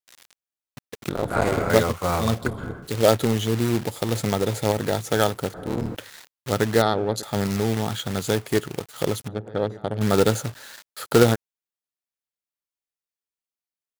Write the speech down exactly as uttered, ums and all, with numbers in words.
لو آه، خلاص ايوه انا فاهمك. كنت كنت بقى توم جيري وبخلص المدرسة وارجع اتفرج على الكرتون، وارجع واصحى من النوم عشان اذاكر واخلص مذاكرة واصحى اروح المدرسة. فكده